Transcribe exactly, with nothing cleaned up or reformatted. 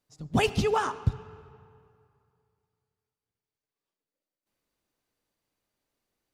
is to wake you up.